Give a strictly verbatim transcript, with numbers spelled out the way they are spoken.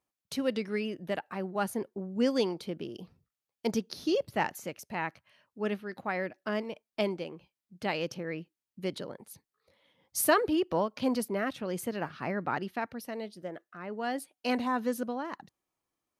to a degree that I wasn't willing to be. And to keep that six pack would have required unending dietary vigilance. Some people can just naturally sit at a higher body fat percentage than I was and have visible abs.